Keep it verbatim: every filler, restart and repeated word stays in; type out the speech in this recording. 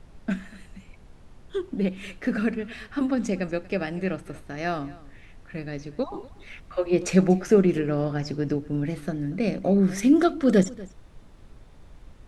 네. 그거를 한 번 제가 몇 개 만들었었어요. 그래 가지고 거기에 제 목소리를 넣어 가지고 녹음을 했었는데 어우 생각보다